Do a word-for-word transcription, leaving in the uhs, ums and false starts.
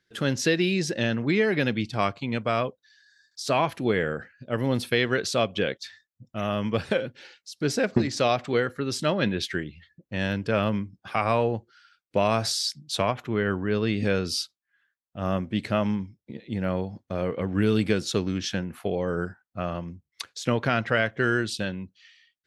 Twin Cities, and we are going to be talking about software, everyone's favorite subject, um, but specifically software for the snow industry, and um, how Boss software really has um, become, you know, a, a really good solution for um, snow contractors and